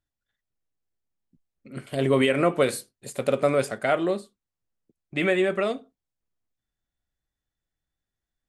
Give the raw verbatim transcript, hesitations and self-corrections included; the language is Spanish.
El gobierno pues está tratando de sacarlos. Dime, dime, perdón.